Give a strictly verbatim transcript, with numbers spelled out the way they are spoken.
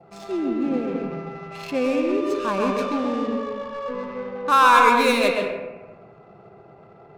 细叶谁裁出？二叶。